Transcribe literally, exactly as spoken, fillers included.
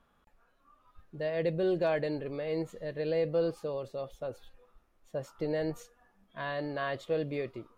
The edible garden remains a reliable source of sustenance and natural beauty.